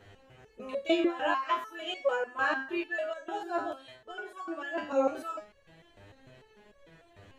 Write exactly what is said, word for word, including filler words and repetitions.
त्यही भएर आफैले घरमा प्रिपेयर गर्नुहोस्। अब गर्नु सक्नु भएन फलाउनु सक्नु